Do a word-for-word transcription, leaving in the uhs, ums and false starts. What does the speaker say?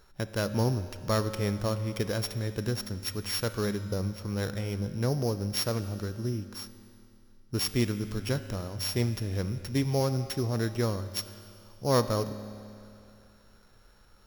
At that moment, Barbicane thought he could estimate the distance which separated them from their aim at no more than seven hundred leagues. The speed of the projectile seemed to him to be more than two hundred yards, or about